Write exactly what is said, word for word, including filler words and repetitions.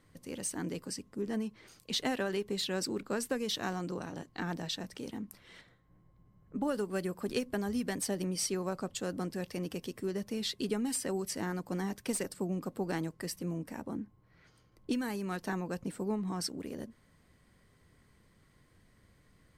ére szándékozik küldeni, és erre a lépésre az Úr gazdag és állandó áldását kérem. Boldog vagyok, hogy éppen a Liebenzelli misszióval kapcsolatban történik-e kiküldetés, így a messze óceánokon át kezet fogunk a pogányok közti munkában. Imáimmal támogatni fogom, ha az Úr élet.